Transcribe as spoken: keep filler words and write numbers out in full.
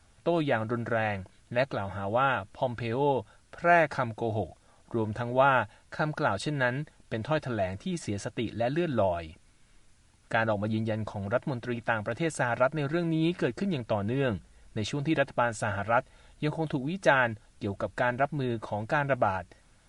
โต้อย่างรุนแรงและกล่าวหาว่าพอมเพโอแพร่คำโกหกรวมทั้งว่าคำกล่าวเช่นนั้นเป็นถ้อยแถลงที่เสียสติและเลื่อนลอยการออกมายืนยันของรัฐมนตรีต่างประเทศสหรัฐในเรื่องนี้เกิดขึ้นอย่างต่อเนื่องในช่วงที่รัฐบาลสหรัฐยังคงถูกวิจารณ์เกี่ยวกับการรับมือของการระบาด